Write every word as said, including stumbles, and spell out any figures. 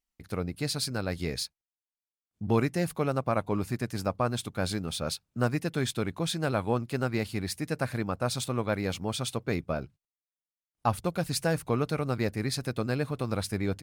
ηλεκτρονικές σας συναλλαγές. Μπορείτε εύκολα να παρακολουθείτε τις δαπάνες του καζίνο σας, να δείτε το ιστορικό συναλλαγών και να διαχειριστείτε τα χρήματά σας στο λογαριασμό σας στο PayPal. Αυτό καθιστά ευκολότερο να διατηρήσετε τον έλεγχο των δραστηριοτήτων